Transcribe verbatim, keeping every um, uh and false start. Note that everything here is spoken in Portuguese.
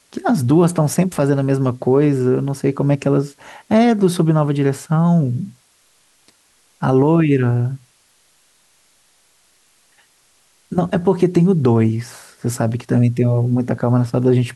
Que as duas estão sempre fazendo a mesma coisa. Eu não sei como é que elas. É do Sob Nova Direção, a loira. Não, é porque tem o dois. Você sabe que também tem o Muita Calma nessa hora da gente